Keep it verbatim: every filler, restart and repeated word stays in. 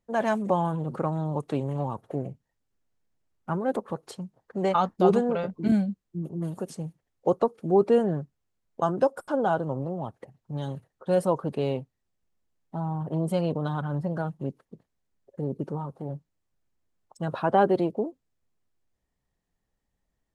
한 달에 한 번 그런 것도 있는 것 같고. 아무래도 그렇지. 근데 아, 나도 모든, 그래. 음, 응. 음, 음, 그치. 어떻, 모든 완벽한 날은 없는 것 같아. 그냥, 그래서 그게, 아, 인생이구나라는 생각이 들기도 하고, 그냥 받아들이고,